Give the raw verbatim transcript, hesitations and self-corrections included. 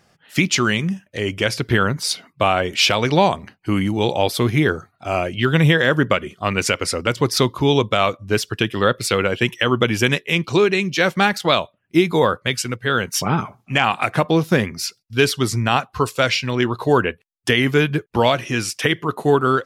featuring a guest appearance by Shelley Long, who you will also hear. Uh, you're going to hear everybody on this episode. That's what's so cool about this particular episode. I think everybody's in it, including Jeff Maxwell. Igor makes an appearance. Wow. Now, a couple of things. This was not professionally recorded. David brought his tape recorder